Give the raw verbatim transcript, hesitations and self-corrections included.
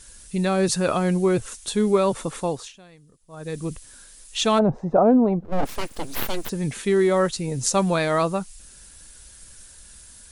She knows her own worth too well for false shame, replied Edward. Shyness is only an effect of a sense of inferiority in some way or other.